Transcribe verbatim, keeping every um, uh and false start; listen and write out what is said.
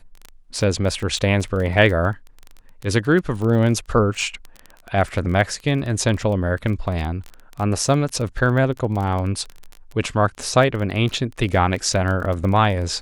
says Mister Stansbury Hagar, is a group of ruins perched, after the Mexican and Central American plan, on the summits of pyramidal mounds which mark the site of an ancient theogonic center of the Mayas.